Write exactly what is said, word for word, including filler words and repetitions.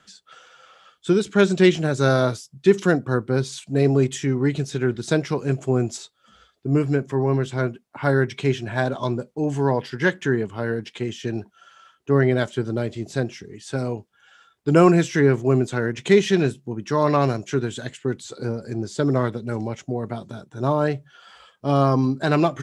So this presentation has a different purpose, namely to reconsider the central influence the movement for women's higher education had on the overall trajectory of higher education during and after the nineteenth century. So the known history of women's higher education is will be drawn on. I'm sure there's experts uh, in the seminar that know much more about that than I. Um, and I'm not